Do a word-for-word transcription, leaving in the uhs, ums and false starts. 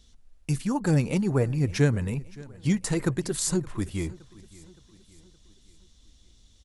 If you're going anywhere near Germany, you take a bit of soap with you.